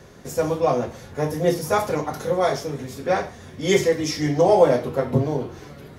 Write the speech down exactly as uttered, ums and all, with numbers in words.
Это самое главное. Когда ты вместе с автором открываешь что-то для себя, и если это еще и новое, то как бы, ну,